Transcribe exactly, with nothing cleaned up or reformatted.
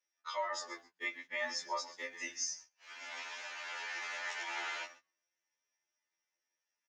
Cars with baby pants was fifties.